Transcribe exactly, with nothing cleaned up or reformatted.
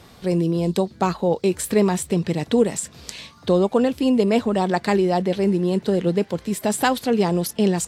rendimiento bajo extremas temperaturas. Todo con el fin de mejorar la calidad de rendimiento de los deportistas australianos en las